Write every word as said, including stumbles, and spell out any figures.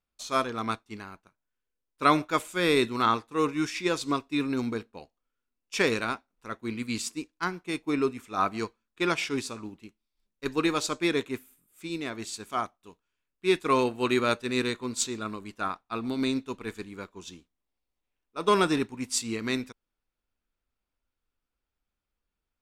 passare la mattinata. Tra un caffè ed un altro riuscì a smaltirne un bel po'. C'era, tra quelli visti, anche quello di Flavio, che lasciò i saluti e voleva sapere che fine avesse fatto. Pietro voleva tenere con sé la novità, al momento preferiva così. La donna delle pulizie, mentre